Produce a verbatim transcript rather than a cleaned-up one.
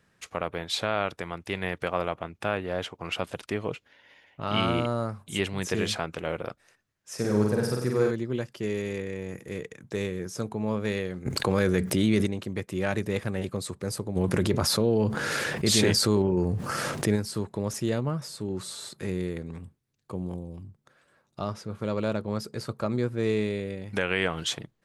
pues, para pensar, te mantiene pegado a la pantalla, eso con los acertijos, y, Ah, y es muy sí. interesante, la verdad. Sí, me gustan esos tipos de películas que eh, te- son como de como detective, tienen que investigar y te dejan ahí con suspenso como, pero ¿qué pasó? Y tienen Sí, su, tienen sus, ¿cómo se llama? Sus, eh, como, ah, se me fue la palabra, como es- esos cambios de, de guión, sí.